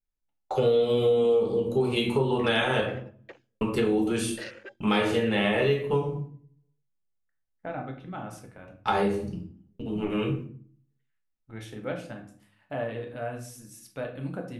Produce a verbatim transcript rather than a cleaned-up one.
com um currículo, né, conteúdos mais genérico. Caramba, que massa, cara. Aí, uhum. Gostei bastante. É, as, espe- eu nunca tive